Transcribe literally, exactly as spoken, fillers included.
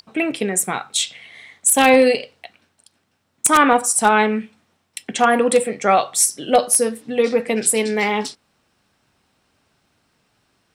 blinking as much. So time after time, trying all different drops, lots of lubricants in there.